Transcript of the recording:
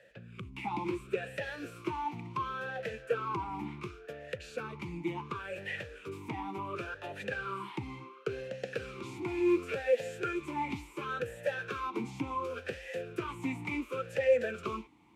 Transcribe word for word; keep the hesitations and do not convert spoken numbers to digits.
Kommst der Samstag alle da, schalten wir ein, fern oder auch nah. Schmütlich, schmütlich, Samstagabendshow, das ist Infotainment und